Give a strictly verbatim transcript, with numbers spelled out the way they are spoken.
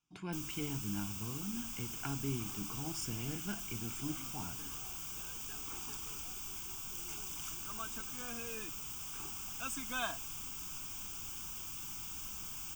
Antoine-Pierre de Narbonne est abbé de Grand-Selve et de Fontfroide.